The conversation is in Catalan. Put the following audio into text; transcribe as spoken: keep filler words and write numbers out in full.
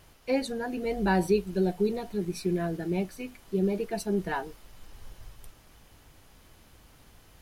És un aliment bàsic de la cuina tradicional de Mèxic i Amèrica Central.